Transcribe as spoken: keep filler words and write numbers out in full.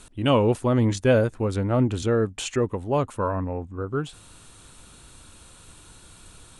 You know, Fleming's death was an undeserved stroke of luck for Arnold Rivers.